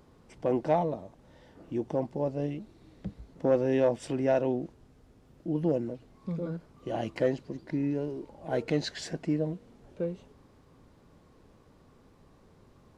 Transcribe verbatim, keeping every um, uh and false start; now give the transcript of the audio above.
espancá-la e o cão pode, pode auxiliar o, o dono. Uhum. E há cães porque há cães que se atiram. Pois.